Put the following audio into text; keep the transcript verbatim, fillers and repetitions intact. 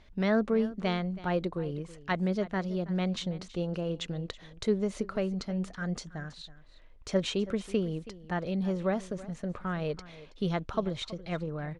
Melbury then, by degrees, admitted that he had mentioned the engagement to this acquaintance and to that, till she perceived that in his restlessness and pride he had published it everywhere,